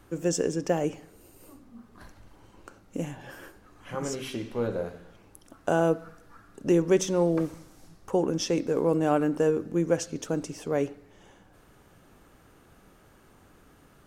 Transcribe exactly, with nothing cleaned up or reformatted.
visitors a day. Yeah. How many sheep were there? Uh, the original Portland sheep that were on the island, there, we rescued twenty-three.